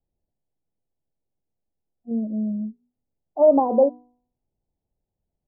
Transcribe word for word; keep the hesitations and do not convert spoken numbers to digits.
Ừm, ừm. Ê, bà đi